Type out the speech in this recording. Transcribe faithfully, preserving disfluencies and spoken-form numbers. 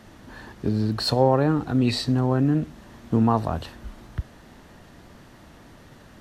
deg tɣuri am yisnawanen n umaḍal.